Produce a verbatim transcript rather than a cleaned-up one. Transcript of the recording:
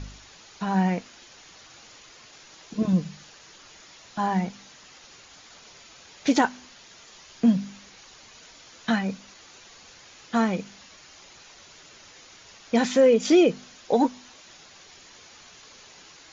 はい。うん。はい。ピザ。うん。はい。はい。安いし、お